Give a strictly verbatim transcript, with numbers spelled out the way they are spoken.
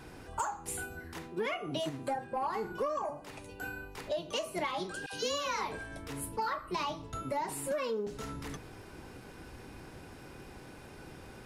Oops! Where did the ball go? It is right here. Spotlight the swing.